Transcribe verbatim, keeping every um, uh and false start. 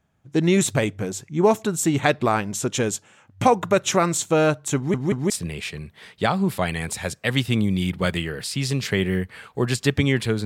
The newspapers, you often see headlines such as Pogba transfer to re- re- destination. Yahoo Finance has everything you need, whether you're a seasoned trader or just dipping your toes